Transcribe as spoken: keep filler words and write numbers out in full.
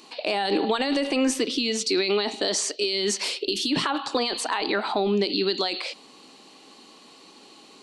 And one of the things that he is doing with this is if you have plants at your home that you would like